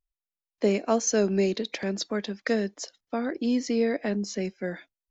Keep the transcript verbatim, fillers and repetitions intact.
They also made transport of goods far easier and safer.